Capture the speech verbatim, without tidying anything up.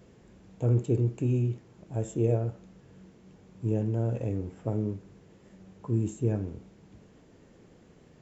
Tan Cheng Kee Aisyah Lyana and Fang Guixiang